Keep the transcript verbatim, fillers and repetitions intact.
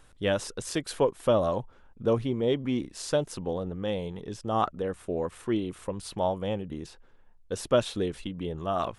Yes, a six-foot fellow, though he may be sensible in the main, is not therefore free from small vanities, especially if he be in love.